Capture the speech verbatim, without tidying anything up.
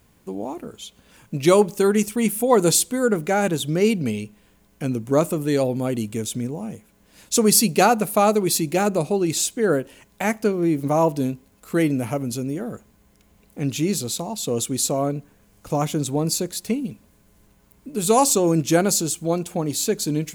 the waters. Job thirty-three four, the Spirit of God has made me, and the breath of the Almighty gives me life. So we see God the Father, we see God the Holy Spirit actively involved in creating the heavens and the earth. And Jesus also, as we saw in Colossians one sixteen. There's also in Genesis one twenty-six an interesting